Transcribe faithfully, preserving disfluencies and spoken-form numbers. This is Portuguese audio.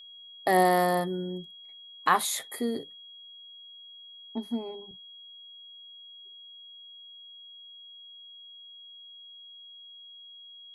Ahm, acho que. Uhum.